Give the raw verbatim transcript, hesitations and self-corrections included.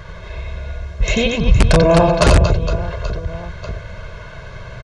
Фильм «Дурак».